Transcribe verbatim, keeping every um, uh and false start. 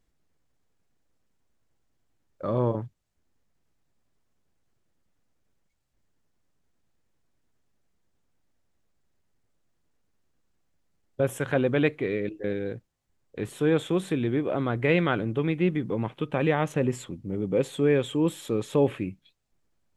اه. بس خلي بالك ال- الصويا صوص اللي بيبقى مع جاي مع الاندومي دي بيبقى محطوط عليه عسل اسود، ما بيبقاش صويا صوص صافي.